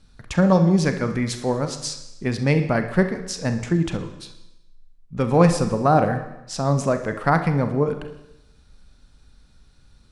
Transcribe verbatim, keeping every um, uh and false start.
Nocturnal music of these forests is made by crickets and tree toads. The voice of the latter sounds like the cracking of wood.